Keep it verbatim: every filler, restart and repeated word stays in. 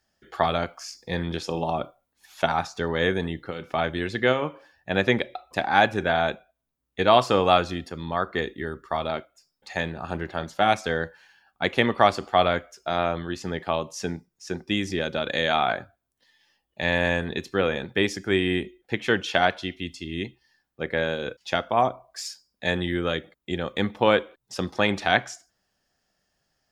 products in just a lot faster way than you could five years ago. And I think to add to that, it also allows you to market your product ten, one hundred times faster. I came across a product um, recently called Syn- Synthesia dot A I, and it's brilliant. Basically, picture ChatGPT like a chat box, and you like, you know, input some plain text,